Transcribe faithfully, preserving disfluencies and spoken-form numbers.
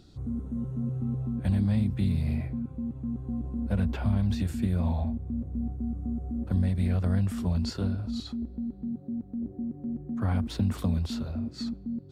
And it may be that at times you feel there may be other influences, perhaps influences